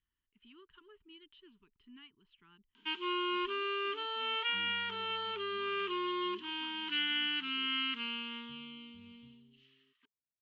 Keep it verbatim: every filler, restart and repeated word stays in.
If you will come with me to Chiswick tonight, Lestrade, I'll promise today to do